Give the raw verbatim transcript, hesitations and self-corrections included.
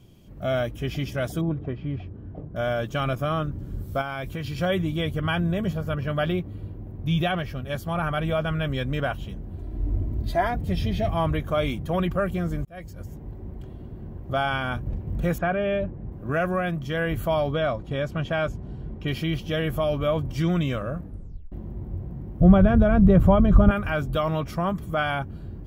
کشیش رسول، کشیش جاناتان و کشیش های دیگه که من نمیشناسمشون ولی دیدمشون، اسما رو همه رو یادم نمیاد، میبخشید. چند کشیش آمریکایی، تونی پرکینز این تکساس و پسر رورند جری فالویل که اسمش از کشیش جری فالویل جونیور، اومدن دارن دفاع میکنن از دونالد ترامپ و